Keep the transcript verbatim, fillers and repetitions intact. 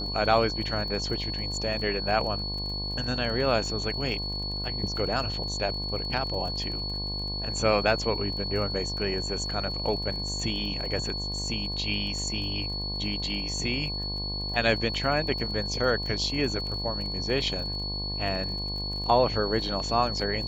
I'd always be trying to switch between standard and that one. And then I realized, I was like, wait, I can just go down a full step and put a capo on two. And so that's what we've been doing basically, is this kind of open C, I guess it's C G C G G C. And I've been trying to convince her, because she is a performing musician, and all of her original songs are in